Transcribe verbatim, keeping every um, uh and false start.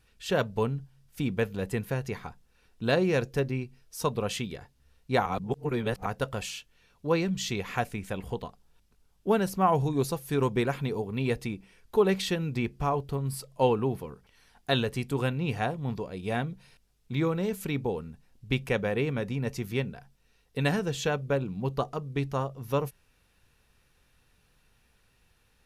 شاب في بذلة فاتحة لا يرتدي صدر شية، يعبر متعتقش ويمشي حثيث الخطى، ونسمعه يصفر بلحن أغنية كوليكشن دي باوتونز أول أوفر التي تغنيها منذ أيام ليوني فريبون بكباريه مدينة فيينا. إن هذا الشاب المتأبط ظرف